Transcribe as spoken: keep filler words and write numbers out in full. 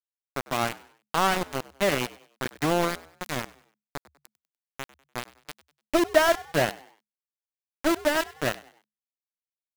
by I will pay for your sin. Who does that? Who does that?